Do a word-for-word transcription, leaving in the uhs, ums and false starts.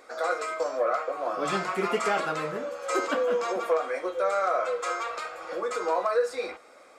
Casa aqui comemorar, vamos lá. Hoje a gente criticar também, né? O Flamengo tá muito mal, mas assim...